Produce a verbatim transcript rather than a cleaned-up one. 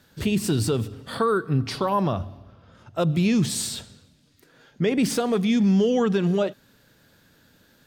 pieces of hurt and trauma, abuse. Maybe some of you more than what